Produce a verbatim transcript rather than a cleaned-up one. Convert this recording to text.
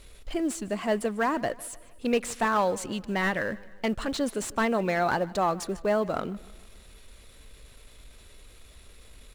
pins through the heads of rabbits. He makes fowls eat matter, and punches the spinal marrow out of dogs with whalebone.